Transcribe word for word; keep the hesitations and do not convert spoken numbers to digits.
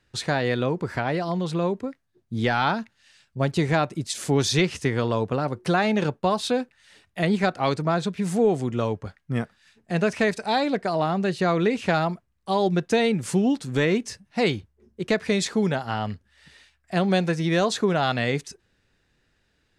Ga je lopen? Ga je anders lopen? Ja, want je gaat iets voorzichtiger lopen. Laten we kleinere passen en je gaat automatisch op je voorvoet lopen. Ja. En dat geeft eigenlijk al aan dat jouw lichaam al meteen voelt, weet, hé, hey, ik heb geen schoenen aan. En op het moment dat hij wel schoenen aan heeft,